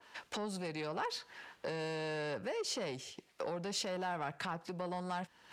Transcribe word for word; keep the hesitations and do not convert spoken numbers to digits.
poz veriyorlar ee, ve şey orada şeyler var, kalpli balonlar.